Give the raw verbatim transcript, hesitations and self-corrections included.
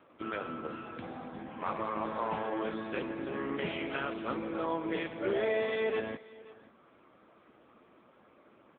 Remember, Mama always said to me, now son, don't be afraid.